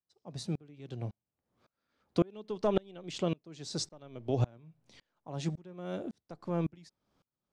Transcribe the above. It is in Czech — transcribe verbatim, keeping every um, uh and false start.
aby jsme byli jedno. To jedno to tam není namyšleno to, že se staneme Bohem, ale že budeme v takovém blízkém